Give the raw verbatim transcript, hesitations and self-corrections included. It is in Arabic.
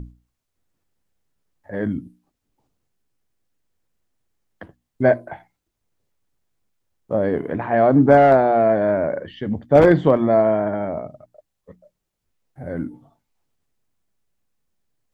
حلو. لا. طيب الحيوان ده ش- مفترس ولا؟ حلو.